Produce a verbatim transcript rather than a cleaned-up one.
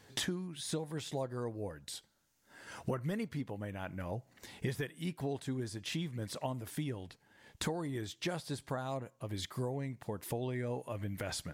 two Silver Slugger Awards. What many people may not know is that equal to his achievements on the field, Torey is just as proud of his growing portfolio of investments.